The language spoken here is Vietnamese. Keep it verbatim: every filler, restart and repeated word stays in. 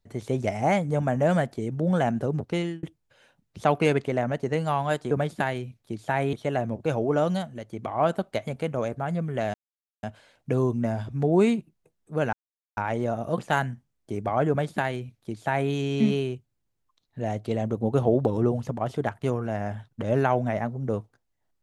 thì sẽ giả, nhưng mà nếu mà chị muốn làm thử một cái, sau khi mà chị làm đó chị thấy ngon á, chị vô máy xay, chị xay sẽ là một cái hũ lớn á, là chị bỏ tất cả những cái đồ em nói, như là đường nè, muối, với lại lại ờ, ớt xanh, chị bỏ vô máy xay, chị Ừ. xay là chị làm được một cái hũ bự luôn, xong bỏ sữa đặc vô là để lâu ngày ăn cũng được.